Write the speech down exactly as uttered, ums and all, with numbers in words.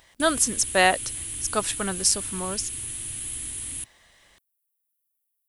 Nonsense, Bert, scoffed one of the sophomores.